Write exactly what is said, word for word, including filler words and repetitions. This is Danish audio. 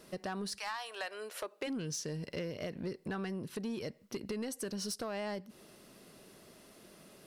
at der måske er en eller anden forbindelse, øh, at når man, fordi at det, det næste, der så står, er, at